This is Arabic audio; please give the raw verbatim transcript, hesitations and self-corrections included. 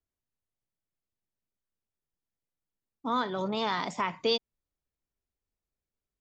اه، الأغنية ساعتين.